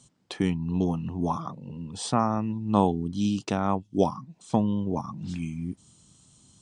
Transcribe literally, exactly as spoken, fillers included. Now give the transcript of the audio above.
屯門橫山路依家橫風橫雨